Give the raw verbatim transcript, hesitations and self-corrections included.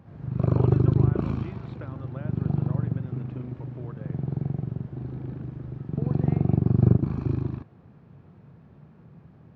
On his arrival, Jesus found that Lazarus had already been in the tomb for four days. Four days.